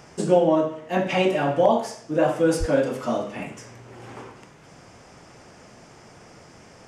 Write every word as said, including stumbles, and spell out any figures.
To go on and paint our box with our first coat of colored paint.